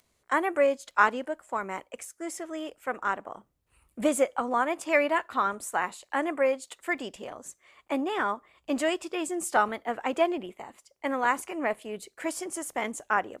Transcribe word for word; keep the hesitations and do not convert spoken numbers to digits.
unabridged audiobook format exclusively from Audible. Visit alanaterry.com slash unabridged for details. And now, enjoy today's installment of Identity Theft, an Alaskan Refuge Christian suspense audiobook.